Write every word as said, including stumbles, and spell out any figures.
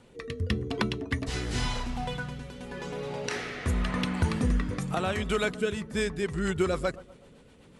À la une de l'actualité, début de la vacances.